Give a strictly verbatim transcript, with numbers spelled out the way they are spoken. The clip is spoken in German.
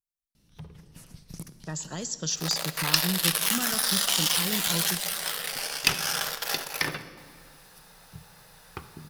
Das Reißverschlussverfahren wird immer noch nicht von allen Autos.